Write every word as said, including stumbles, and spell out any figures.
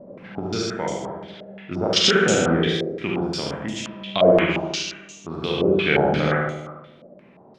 Zespołu. Zaszczytem jest tu wystąpić, a już zdobyć się